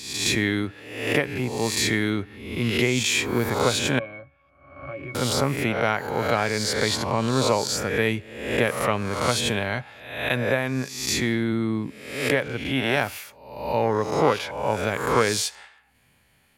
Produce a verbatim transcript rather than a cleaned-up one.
to get people to engage with the questionnaire. I give them some feedback or guidance based upon the results that they get from the questionnaire, and then to get the P D F or report of that quiz